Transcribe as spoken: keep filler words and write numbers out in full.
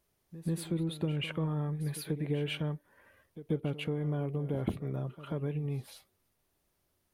نصف روز دانشگاهم، نصف دیگرشم به بچه‌های مردم درس میدم. خبری نیست.